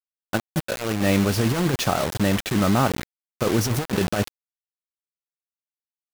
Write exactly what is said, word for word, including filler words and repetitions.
Another early name was a younger child named Shumamari, but was avoided by